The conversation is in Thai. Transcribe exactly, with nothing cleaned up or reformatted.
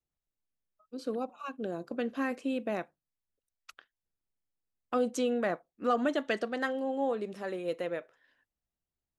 รู้สึกว่าภาคเหนือก็เป็นภาคที่แบบ เอาจริงๆแบบเราไม่จำเป็นต้องไปนั่งโง่ๆริมทะเลแต่แบบ